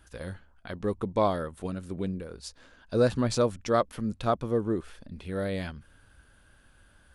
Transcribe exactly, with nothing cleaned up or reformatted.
There, I broke a bar of one of the windows. I let myself drop from the top of a roof, and here I am.